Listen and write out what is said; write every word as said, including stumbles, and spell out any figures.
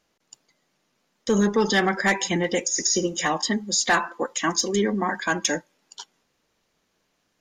The Liberal Democrat candidate succeeding Calton was Stockport council leader Mark Hunter.